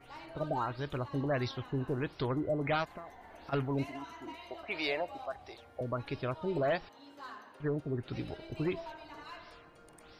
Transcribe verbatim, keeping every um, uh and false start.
La base per l'assemblea dei sostenitori elettori è legata al volontariato. Chi viene, chi partecipa ai banchetti all'assemblea, è un diritto di voto. Così